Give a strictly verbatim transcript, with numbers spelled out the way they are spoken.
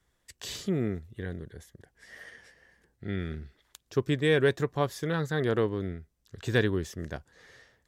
킹이라는 노래였습니다. 음, 조피디의 레트로 팝스는 항상 여러분 기다리고 있습니다.